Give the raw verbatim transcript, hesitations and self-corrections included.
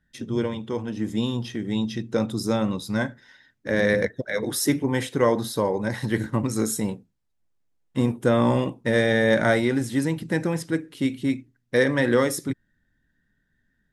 duram em torno de vinte, vinte e tantos anos, né? É, é o ciclo menstrual do Sol, né? Digamos assim. Então, é, aí eles dizem que tentam explicar que, que é melhor explicar